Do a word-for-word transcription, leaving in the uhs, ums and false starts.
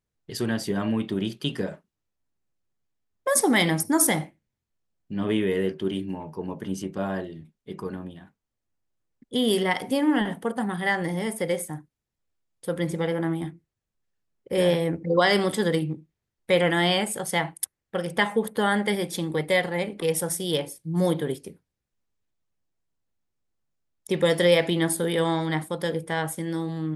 Es una ciudad muy turística, Más o menos, no sé. no vive del turismo como principal economía. Y la, tiene una de las puertas más grandes, debe ser esa, su principal economía. Claro. Eh, igual hay mucho turismo, pero no es, o sea, porque está justo antes de Cinque Terre, que eso sí es muy turístico. Tipo, el otro día Pino subió una foto que estaba haciendo un